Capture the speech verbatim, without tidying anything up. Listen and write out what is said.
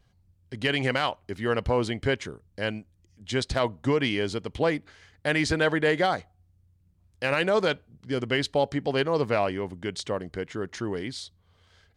getting him out if you're an opposing pitcher, and just how good he is at the plate, and he's an everyday guy. And I know that you know, the baseball people, they know the value of a good starting pitcher, a true ace.